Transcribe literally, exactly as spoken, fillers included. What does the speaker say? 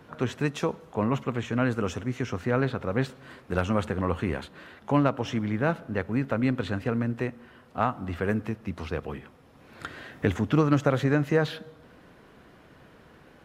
contacto estrecho con los profesionales de los servicios sociales a través de las nuevas tecnologías, con la posibilidad de acudir también presencialmente a diferentes tipos de apoyo. El futuro de nuestras residencias